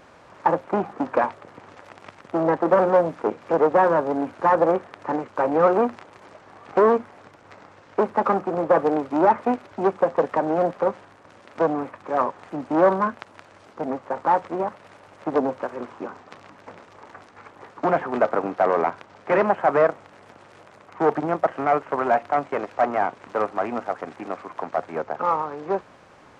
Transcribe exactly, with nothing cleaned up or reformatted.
artística y naturalmente heredada de mis padres tan españoles es esta continuidad de mis viajes y este acercamiento de nuestro idioma, de nuestra patria y de nuestra religión. Una segunda pregunta, Lola. Queremos saber su opinión personal sobre la estancia en España de los marinos argentinos, sus compatriotas. Oh, yo